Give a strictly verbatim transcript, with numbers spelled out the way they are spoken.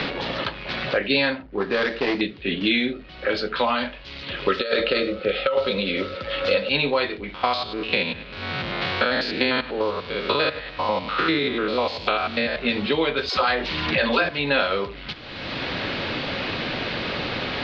Again, we're dedicated to you as a client. We're dedicated to helping you in any way that we possibly can. Thanks again for the on creative results dot net. Enjoy the site and let me know